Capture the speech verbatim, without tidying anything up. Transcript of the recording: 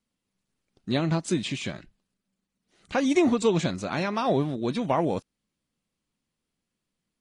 你让他自己去选，他一定会做个选择。哎呀妈，我我就玩我